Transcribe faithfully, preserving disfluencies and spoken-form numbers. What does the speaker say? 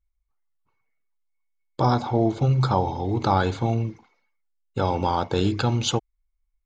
八號風球好大風，油麻地甘肅